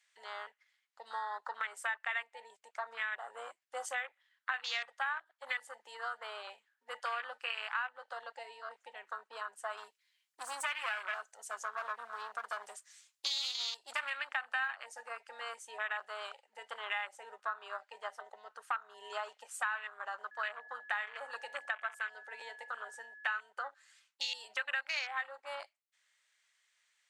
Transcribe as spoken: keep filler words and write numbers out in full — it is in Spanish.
tener como, como esa característica mía, ¿verdad? De, de ser abierta en el sentido de, de todo lo que hablo, todo lo que digo, inspirar confianza y, y sinceridad, ¿verdad? O sea, son valores muy importantes. Y, y también me encanta eso que, que me decís, ¿verdad? De, de tener a ese grupo de amigos que ya son como tu familia y que saben, ¿verdad? No puedes ocultarles lo que te está pasando porque ya te conocen tanto. Y yo creo que es algo que